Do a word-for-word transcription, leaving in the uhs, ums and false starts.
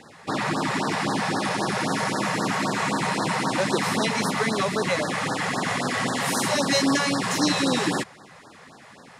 Look at Sandy Spring over there. seven nineteen.